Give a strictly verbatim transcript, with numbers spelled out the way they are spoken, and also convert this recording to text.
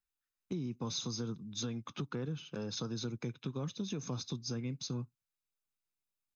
E posso fazer o desenho que tu queiras. É só dizer o que é que tu gostas e eu faço o desenho em pessoa.